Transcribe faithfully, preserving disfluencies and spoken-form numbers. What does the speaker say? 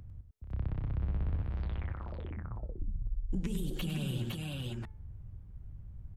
B Game Game.